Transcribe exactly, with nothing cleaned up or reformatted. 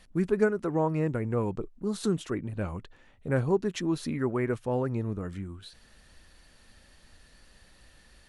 We've begun at the wrong end, I know, but we'll soon straighten it out, and I hope that you will see your way to falling in with our views.